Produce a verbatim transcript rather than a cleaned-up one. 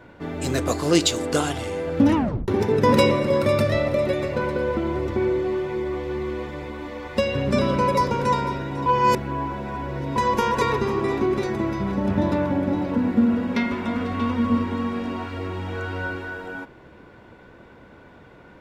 і не покличе вдалі.